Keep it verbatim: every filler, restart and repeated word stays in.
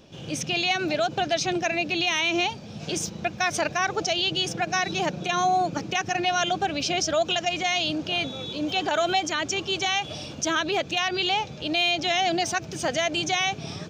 इसके लिए हम विरोध प्रदर्शन करने के लिए आए हैं। इस प्रकार सरकार को चाहिए कि इस प्रकार की हत्याओं हत्या करने वालों पर विशेष रोक लगाई जाए, इनके इनके घरों में जांचें की जाए, जहां भी हथियार मिले इन्हें जो है उन्हें सख्त सज़ा दी जाए।